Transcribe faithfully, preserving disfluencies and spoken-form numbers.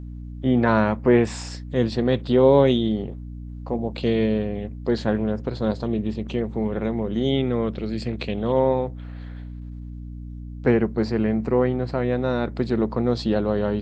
Y nada, pues él se metió y como que, pues algunas personas también dicen que fue un remolino, otros dicen que no, pero pues él entró y no sabía nadar, pues yo lo conocía, lo había visto